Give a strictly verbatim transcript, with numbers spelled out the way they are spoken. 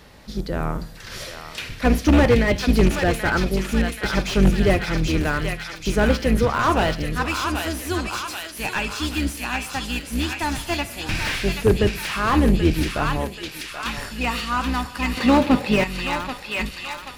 Ida. Kannst du mal den I T-Dienstleister anrufen? Ich habe schon wieder kein W L A N. Wie soll ich denn so arbeiten? Habe ich schon versucht. Der I T-Dienstleister geht nicht ans Telefon. Wofür bezahlen wir die überhaupt? Ach, wir haben auch kein Klopapier mehr.